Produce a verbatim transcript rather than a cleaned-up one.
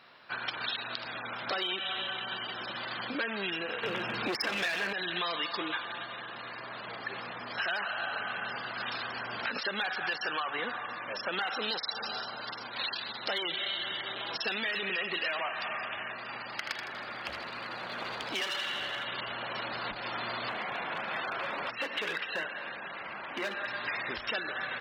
طيب من يسمع لنا الماضي كله؟ ها أنت سمعت الدرس الماضي؟ ها؟ سمعت النص. طيب سمع لي من عند الإعراب. يلا سكر الكتاب، يلا اتكلم.